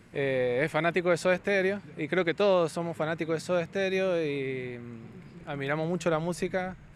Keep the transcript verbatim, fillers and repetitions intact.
Eh, es fanático de Soda Stereo y creo que todos somos fanáticos de Soda Stereo y admiramos mucho la música.